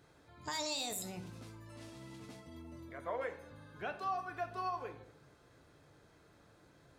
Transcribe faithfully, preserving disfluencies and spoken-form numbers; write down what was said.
Полезли. Готовы? Готовы, готовы!